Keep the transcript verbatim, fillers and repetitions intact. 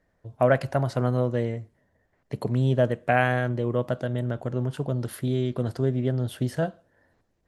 Ahora que estamos hablando de, de comida, de pan, de Europa también, me acuerdo mucho cuando fui, cuando estuve viviendo en Suiza.